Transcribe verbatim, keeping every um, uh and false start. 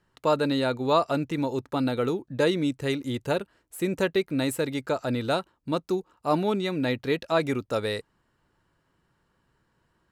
ಉತ್ಪಾದನೆಯಾಗುವ ಅಂತಿಮ ಉತ್ಪನ್ನಗಳು ಡೈ ಮೀಥೈಲ್ ಈಥರ್, ಸಿಂಥೆಟಿಕ್ ನೈಸರ್ಗಿಕ ಅನಿಲ ಮತ್ತು ಅಮೋನಿಯಂ ನೈಟ್ರೇಟ್ ಆಗಿರುತ್ತವೆ.